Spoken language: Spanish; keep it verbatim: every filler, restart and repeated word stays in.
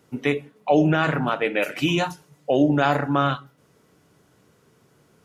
o un arma de energía o un arma